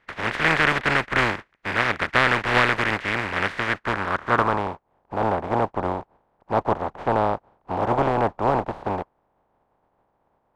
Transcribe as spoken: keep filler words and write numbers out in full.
Counselling జరుగుతున్నప్పుడు నా గత అనుభవాల గురించి మనసు విప్పి మాట్లాడమని నన్ను అడిగినప్పుడు నాకు రక్షణ మరుగులేనట్టు అనిపిస్తుంది.